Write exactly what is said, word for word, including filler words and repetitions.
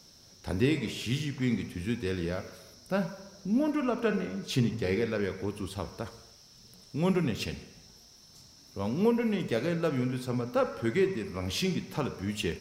단대기 시집병기 뒤주될이야 다 몬도 랍다네 신이 개gel랍에 고주 삽다 몬도네 신 롱몬도네 개gel랍 윤도 삼았다 벽에 랑신기 탈 뷰제